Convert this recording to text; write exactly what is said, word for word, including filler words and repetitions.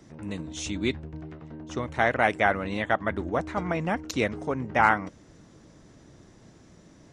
หนึ่งชีวิตช่วงท้ายรายการวันนี้นะครับมาดูว่าทำไมนักเขียนคนดัง